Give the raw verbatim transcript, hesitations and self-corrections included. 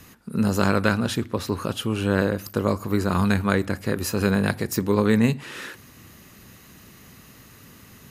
na záhradách našich posluchačů, že v trvalkových záhonech mají také vysazené nějaké cibuloviny.